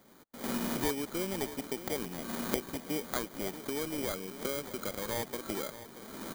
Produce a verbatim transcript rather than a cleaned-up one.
Debutó en el equipo Colón, equipo al que estuvo ligado toda su carrera deportiva.